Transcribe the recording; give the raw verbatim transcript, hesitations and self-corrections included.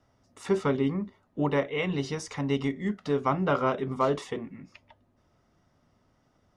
Pfifferling oder Ähnliches kann der geübte Wanderer im Wald finden.